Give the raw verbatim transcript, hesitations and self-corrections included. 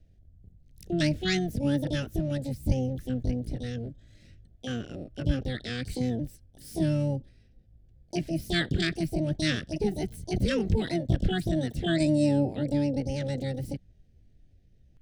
my friends was about someone just saying something to them um, about their actions. So if you start practicing with that, because it's it's how important the person that's hurting you or doing the damage or the